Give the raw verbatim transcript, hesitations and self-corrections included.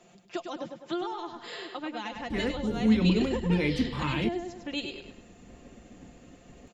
on the floor. Oh my god, I can't. That was like คุยกับมึงแล้วมันเหนื่อยชิบหาย